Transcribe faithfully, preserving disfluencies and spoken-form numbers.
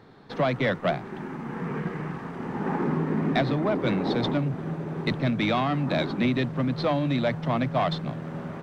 strike aircraft. As a weapons system, it can be armed as needed from its own electronic arsenal.